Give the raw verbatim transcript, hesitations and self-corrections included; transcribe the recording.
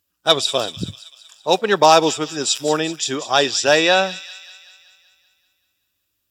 That was fun. Open your Bibles with me this morning to Isaiah